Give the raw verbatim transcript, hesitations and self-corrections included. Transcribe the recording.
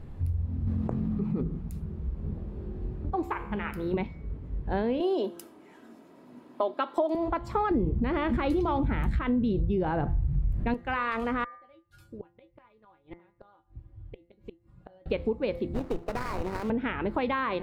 ต้องสั่งขนาดนี้ไหมเอ้ยตกกระพงปลาช่อนนะคะใครที่มองหาคันดีดเหยื่อแบบกลางๆนะคะจะได้ขวดได้ไกลหน่อยนะคะก็ติดเป็นสิบเจ็ดฟุตเวทสิบยี่สิบก็ได้นะคะมันหาไม่ค่อยได้